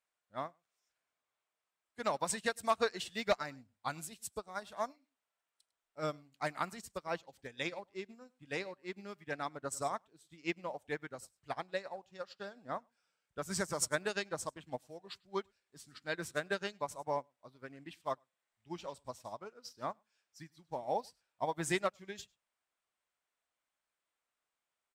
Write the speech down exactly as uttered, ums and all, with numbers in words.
Ja? Genau, was ich jetzt mache, ich lege einen Ansichtsbereich an. Ähm, einen Ansichtsbereich auf der Layout-Ebene. Die Layout-Ebene, wie der Name das sagt, ist die Ebene, auf der wir das Plan-Layout herstellen. Ja? Das ist jetzt das Rendering, das habe ich mal vorgespult. Ist ein schnelles Rendering, was aber, also wenn ihr mich fragt, durchaus passabel ist. Ja? Sieht super aus. Aber wir sehen natürlich,